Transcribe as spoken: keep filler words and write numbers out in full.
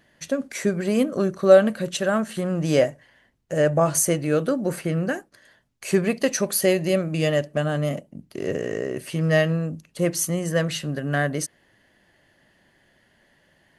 Kubrick'in uykularını kaçıran film diye e, bahsediyordu bu filmden. Kubrick de çok sevdiğim bir yönetmen. Hani e, filmlerinin hepsini izlemişimdir neredeyse.